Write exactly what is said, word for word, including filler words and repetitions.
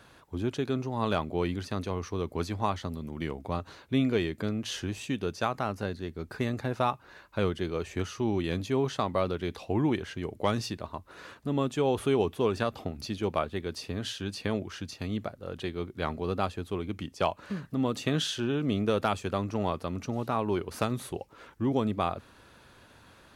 我觉得这跟中韩两国一个是像教授说的国际化上的努力有关，另一个也跟持续的加大在这个科研开发还有这个学术研究上边的这个投入也是有关系的哈。那么就所以我做了一下统计，就把这个前十前五十前一百的这个两国的大学做了一个比较。嗯、那么前十名的大学当中啊，咱们中国大陆有三所，如果你把